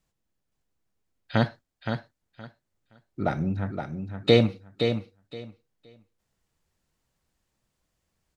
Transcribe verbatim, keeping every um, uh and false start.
Hả? Hả? Lạnh hả? Lạnh hả? Kem. Kem. Kem.